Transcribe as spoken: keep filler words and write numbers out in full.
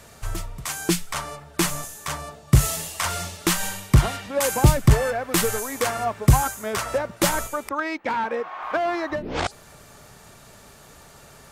Huntsville by four. Evans with a rebound off a mock miss. Steps back for three. Got it. There you go.